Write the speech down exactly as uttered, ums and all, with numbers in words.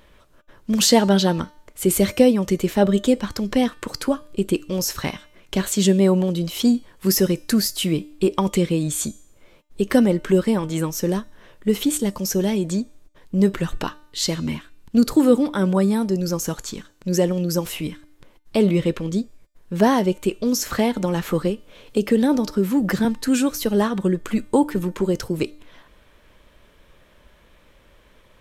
Mon cher Benjamin, ces cercueils ont été fabriqués par ton père pour toi et tes onze frères, car si je mets au monde une fille, vous serez tous tués et enterrés ici. » Et comme elle pleurait en disant cela, le fils la consola et dit « Ne pleure pas, chère mère. Nous trouverons un moyen de nous en sortir. Nous allons nous enfuir. » Elle lui répondit « Va avec tes onze frères dans la forêt, et que l'un d'entre vous grimpe toujours sur l'arbre le plus haut que vous pourrez trouver.